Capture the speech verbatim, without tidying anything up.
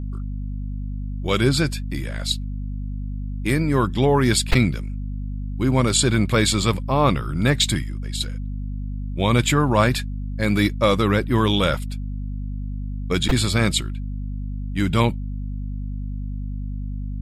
"What is it?" he asked. "In your glorious kingdom, we want to sit in places of honor next to you," they said. "One at your right and the other at your left." But Jesus answered, "You don't